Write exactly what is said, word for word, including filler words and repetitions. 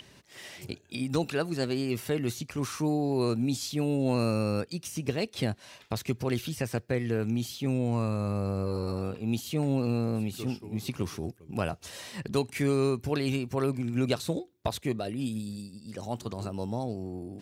Et, et donc là, vous avez fait le cyclo-show euh, Mission euh, X Y, parce que pour les filles, ça s'appelle Mission euh, Mission euh, Mission cyclo-show. Voilà. Donc euh, pour les pour le, le garçon, parce que bah lui, il, il rentre dans un moment où